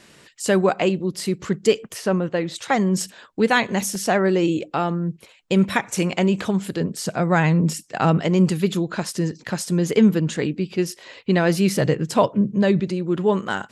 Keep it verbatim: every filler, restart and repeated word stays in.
So we're able to predict some of those trends without necessarily um, impacting any confidence around um, an individual customer, customer's inventory, because, you know, as you said at the top, nobody would want that.